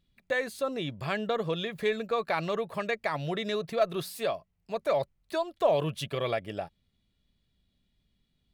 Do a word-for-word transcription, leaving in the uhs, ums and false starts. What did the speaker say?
Tyson Evander ହୋଲିଫିଲ୍ଡଙ୍କ କାନରୁ ଖଣ୍ଡେ କାମୁଡ଼ି ନେଉଥିବା ଦୃଶ୍ୟ ମୋତେ ଅତ୍ୟନ୍ତ ଅରୁଚିକର ଲାଗିଲା।